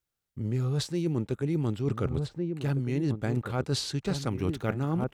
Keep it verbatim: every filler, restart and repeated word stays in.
مےٚ ٲس نہٕ یہ منتقلی منظور کٔرمٕژ۔ کیٛاہ میٲنس بینک کھاتس سۭتۍ چھا سمجھوتہٕ کرنہٕ آمُت؟